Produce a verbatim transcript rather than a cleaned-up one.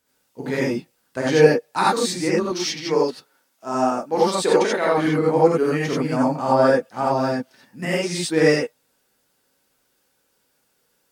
OK. Takže ako si zjednodušiť život, uh, možno ste očakávali, že budeme hovoriť o niečom inom, ale, ale neexistuje